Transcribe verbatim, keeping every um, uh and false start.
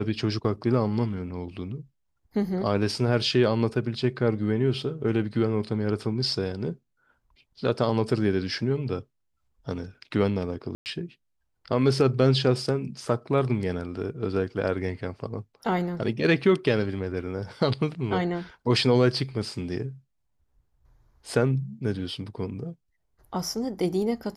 Tabii çocuk aklıyla anlamıyor ne olduğunu. Hı hı. Ailesine her şeyi anlatabilecek kadar güveniyorsa, öyle bir güven ortamı yaratılmışsa yani zaten anlatır diye de düşünüyorum da hani güvenle alakalı bir şey. Ama mesela ben şahsen saklardım genelde özellikle ergenken falan. Aynen. Hani gerek yok yani bilmelerine anladın mı? Aynen. Boşuna olay çıkmasın diye. Sen ne diyorsun bu konuda? Aslında dediğine